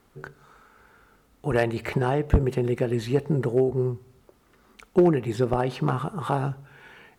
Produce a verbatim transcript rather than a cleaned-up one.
oder in die Kneipe mit den legalisierten Drogen, ohne diese Weichmacher,